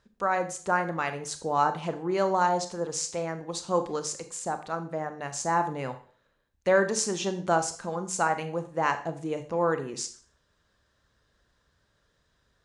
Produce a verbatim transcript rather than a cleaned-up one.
McBride's dynamiting squad had realized that a stand was hopeless except on Van Ness Avenue, their decision thus coinciding with that of the authorities.